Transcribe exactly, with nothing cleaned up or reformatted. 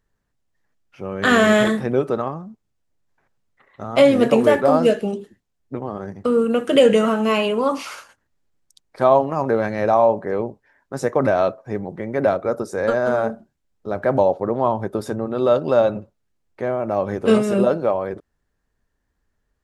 rồi thay, À, thay nước tụi nó. Đó ê thì mà những công tính việc ra công đó. việc Đúng rồi. ừ nó cứ đều đều hàng ngày đúng không? Không, nó không đều hàng ngày đâu, kiểu nó sẽ có đợt, thì một những cái đợt đó tôi sẽ Ừ. làm cá bột rồi đúng không, thì tôi sẽ nuôi nó lớn lên, cái bắt đầu thì tụi nó sẽ lớn Ừ. rồi